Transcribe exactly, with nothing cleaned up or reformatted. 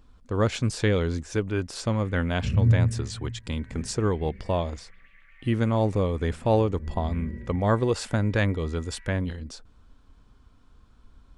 The Russian sailors exhibited some of their national dances which gained considerable applause, even although they followed upon the marvelous fandangos of the Spaniards.